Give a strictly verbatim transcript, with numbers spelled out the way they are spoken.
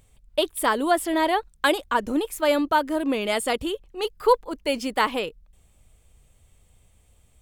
एक चालू असणारं आणि आधुनिक स्वयंपाकघर मिळण्यासाठी मी खूप उत्तेजित आहे.